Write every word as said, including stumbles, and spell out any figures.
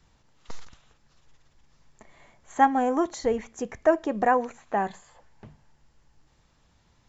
самые лучшие в тик токе бравл старс